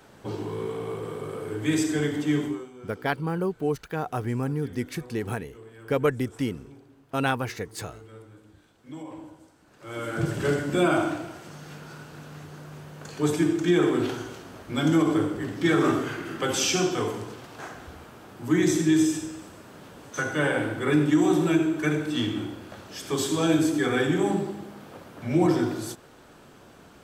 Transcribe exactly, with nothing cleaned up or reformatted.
द काठमाडौँ पोस्टका अभिमन्यु दीक्षितले भने, कबड्डी तिन अनावश्यक छ। После первых наметок и первых подсчетов выяснилась такая грандиозная картина, что Славянский район может